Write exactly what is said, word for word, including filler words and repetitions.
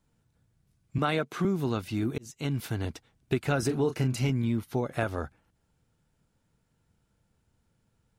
My approval of you is infinite because it will continue forever.